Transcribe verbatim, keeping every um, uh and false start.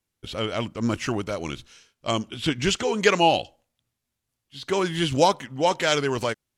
I, I, I'm not sure what that one is. Um, so just go and get them all. Just go, just walk walk out of there with like